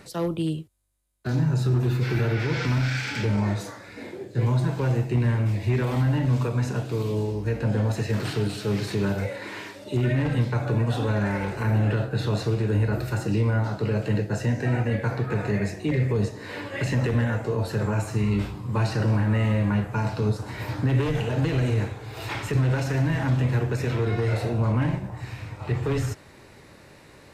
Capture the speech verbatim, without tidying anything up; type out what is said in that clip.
Saudi. Karena hasil foto dari Botma demos demosnya quasi tinan hirawanane nunca mes atau hetan demos sesento solusi lara. Ini impacto menos va a mejorar pessoa saúde da hirato facilima atau le atende paciente e impacto perteves e depois paciente me atau observasi baixa rumane mai partos ne bela bela ia. Se me baixa ne am tem caro pasir lor be uma mãe depois